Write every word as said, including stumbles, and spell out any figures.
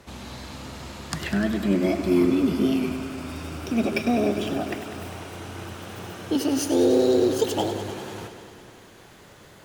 I'll try to do that down in here. Give it a curved look. This is the six bed.